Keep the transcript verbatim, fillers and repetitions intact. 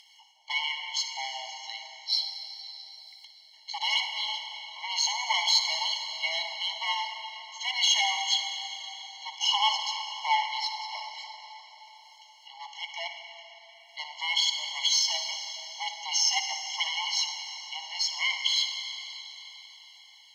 names all things. Today we resume our study and we will finish out the positive qualities of love. And we'll pick up in verse number seven with the second phrase in this verse.